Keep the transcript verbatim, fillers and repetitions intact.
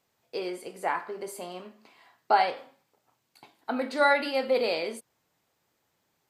is exactly the same, but a majority of it is.